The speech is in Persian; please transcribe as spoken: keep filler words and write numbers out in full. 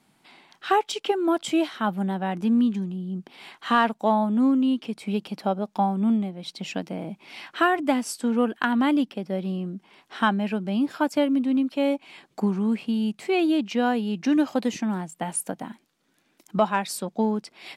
هرچی که ما توی هوانوردی میدونیم، هر قانونی که توی کتاب قانون نوشته شده، هر دستورالعملی که داریم، همه رو به این خاطر میدونیم که گروهی توی یه جایی جون خودشون رو از دست دادن. با هر سقوط